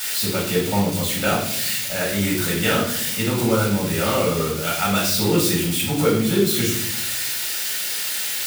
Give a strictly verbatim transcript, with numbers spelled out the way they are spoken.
Je ne sais pas lequel prendre, enfin celui-là, euh, il est très bien. Et donc on m'en a demandé un euh, à ma sauce, et je me suis beaucoup amusé parce que je...